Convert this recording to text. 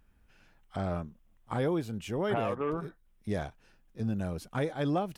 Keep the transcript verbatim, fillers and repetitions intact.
Um, I always enjoyed Powder. it. Yeah, in the nose. I, I loved